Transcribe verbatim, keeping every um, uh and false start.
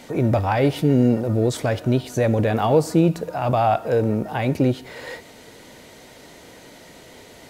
In Bereichen, wo es vielleicht nicht sehr modern aussieht, aber ähm, eigentlich